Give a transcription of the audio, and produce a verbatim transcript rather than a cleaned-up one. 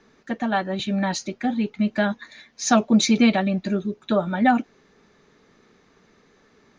Català de Gimnàstica Rítmica se'l considera l'introductor a Mallorca.